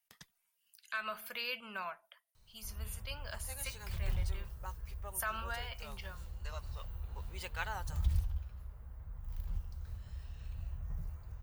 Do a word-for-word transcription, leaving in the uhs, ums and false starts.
I'm afraid not. He's visiting a sick relative somewhere in Germany. 내가 뭐 위제 깔아놨잖아.